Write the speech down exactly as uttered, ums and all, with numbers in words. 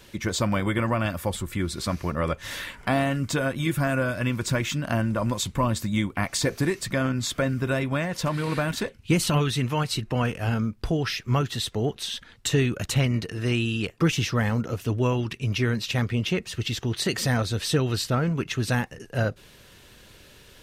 future at some way. We're going to run out of fossil fuels at some point or other. And uh, you've had a, an invitation, and I'm not surprised that you accepted it, to go and spend the day where? Tell me all about it. Yes, I was invited by um, Porsche Motorsports to attend the British round of the World Endurance Championships, which is called Six Hours of Silverstone, which was at... Uh,